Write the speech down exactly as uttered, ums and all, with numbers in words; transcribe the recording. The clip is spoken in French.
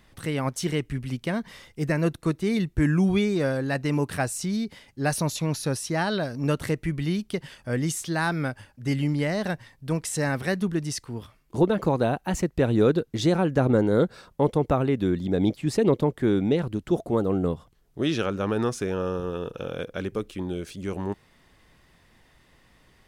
très anti-républicain. Et d'un autre côté, il peut louer euh, la démocratie, l'ascension sociale, notre République, euh, l'islam des Lumières. Donc c'est un vrai double discours. Robin Cordat, à cette période, Gérald Darmanin entend parler de l'imam Iqiyoussen en tant que maire de Tourcoing dans le Nord. Oui, Gérald Darmanin, c'est un, à l'époque une figure mondiale.